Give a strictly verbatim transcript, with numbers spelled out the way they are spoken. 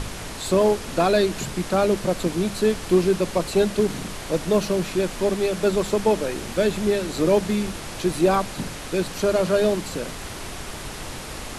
Są dalej w szpitalu pracownicy, którzy do pacjentów odnoszą się w formie bezosobowej. Weźmie, zrobi czy zjadł. To jest przerażające.